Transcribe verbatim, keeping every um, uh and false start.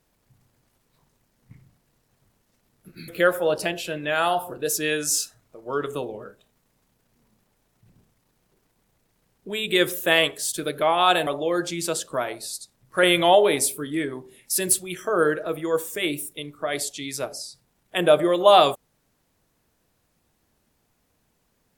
Careful attention now, for this is the word of the Lord. We give thanks to the God and our Lord Jesus Christ, praying always for you, since we heard of your faith in Christ Jesus and of your love